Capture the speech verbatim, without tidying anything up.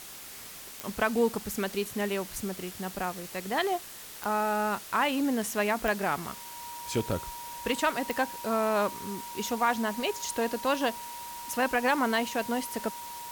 прогулка, посмотреть налево, посмотреть направо и так далее, а именно своя программа. Все так. Причем это как еще важно отметить, что это тоже своя программа, она еще относится к